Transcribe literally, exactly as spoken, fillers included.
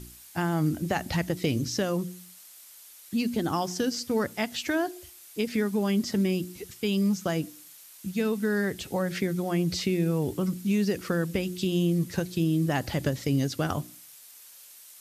um, that type of thing. So you can also store extra if you're going to make things like yogurt, or if you're going to use it for baking, cooking, that type of thing as well.